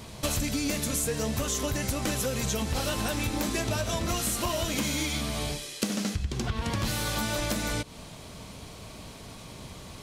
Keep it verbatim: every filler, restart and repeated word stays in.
خستگی تو صدام کاش خودتو بذاری جام، فقط همین مونده برام رسوایی.